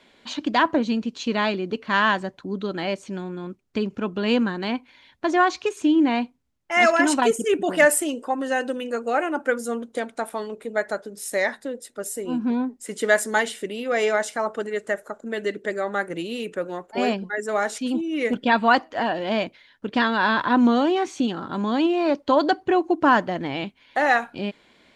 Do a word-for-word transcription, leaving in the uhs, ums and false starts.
Acho que dá pra gente tirar ele de casa, tudo, né? Se não, não tem problema, né? Mas eu acho que sim, né? É, Acho eu que não acho vai que ter sim, porque problema. assim, como já é domingo agora, na previsão do tempo tá falando que vai estar tudo certo, tipo assim, Uhum. se tivesse mais frio, aí eu acho que ela poderia até ficar com medo dele pegar uma gripe, alguma coisa, É, mas eu acho sim, que porque a avó é, é, porque a, a a mãe, assim, ó, a mãe é toda preocupada, né? é.